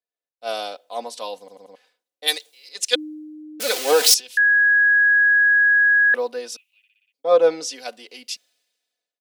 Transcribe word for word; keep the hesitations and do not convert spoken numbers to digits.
Uh, almost all of them. And it's good that it works. If in the old days of modems, you had the A T